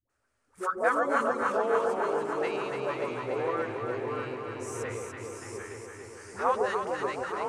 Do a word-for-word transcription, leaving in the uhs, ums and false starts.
For everyone who calls on the name of the Lord will be saved. How then can they call